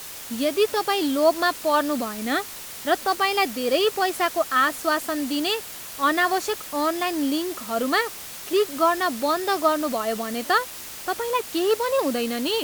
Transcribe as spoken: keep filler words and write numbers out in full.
यदि तपाईँ लोभमा पर्नुभएन र तपाईँलाई धेरै पैसाको आश्वासन दिने अनावश्यक अनलाइन लिङ्कहरूमा क्लिक गर्न बन्द गर्नुभयो भने त तपाईँलाई केही पनि हुँदैन नि।